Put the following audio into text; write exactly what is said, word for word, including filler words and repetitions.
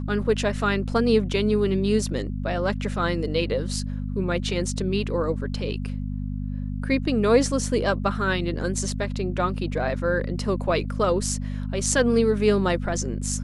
on which I find plenty of genuine amusement by electrifying the natives, whom I chance to meet or overtake. Creeping noiselessly up behind an unsuspecting donkey driver until quite close, I suddenly reveal my presence.